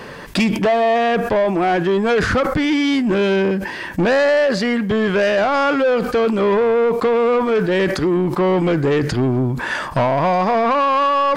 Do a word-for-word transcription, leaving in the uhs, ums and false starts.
quittaient pas moins d'une chopine, mais ils buvaient à leur tonneau comme des trous, comme des trous. Oh, oh, oh.